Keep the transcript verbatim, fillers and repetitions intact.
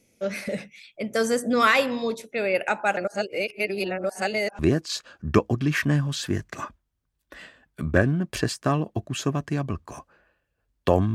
Entonces no hay mucho que ver aparte de věc do odlišného světla. Ben přestal okusovat jablko. Tom